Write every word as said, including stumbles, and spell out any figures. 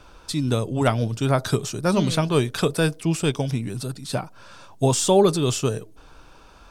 性的污染，我们就是它课税，但是我们相对于课在租税公平原则底下，我收了这个税，